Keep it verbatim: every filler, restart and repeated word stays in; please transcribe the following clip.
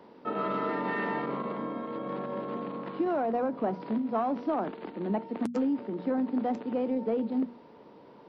Sure, there were questions, all sorts, from the Mexican police, insurance investigators, agents.